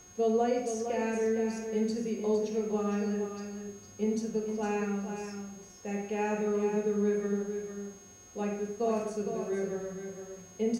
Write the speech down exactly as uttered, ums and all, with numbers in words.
The light scatters into the ultraviolet, into the clouds that gather over the river, like the thoughts of the river, into